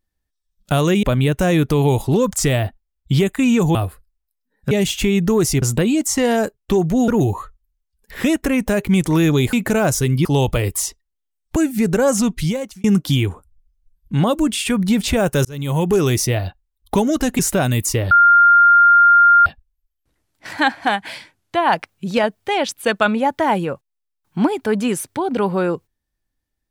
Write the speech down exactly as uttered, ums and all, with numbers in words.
Але я пам'ятаю того хлопця, який його мав. Я ще й досі, здається, то був друг. Хитрий та кмітливий і красень хлопець. Пив відразу п'ять вінків. Мабуть, щоб дівчата за нього билися. Кому так і станеться? Ха-ха, так, я теж це пам'ятаю. Ми тоді з подругою